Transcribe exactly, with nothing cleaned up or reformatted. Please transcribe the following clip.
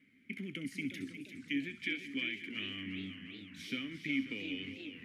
People who don't seem to. Is it just like um, some people